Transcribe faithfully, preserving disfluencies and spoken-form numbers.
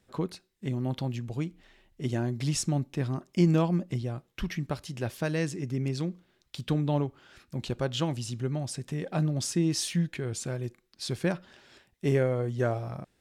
côte et on entend du bruit et il y a un glissement de terrain énorme et il y a toute une partie de la falaise et des maisons qui tombent dans l'eau. Donc il n'y a pas de gens, visiblement, c'était annoncé, su que ça allait se faire. Et il euh, y a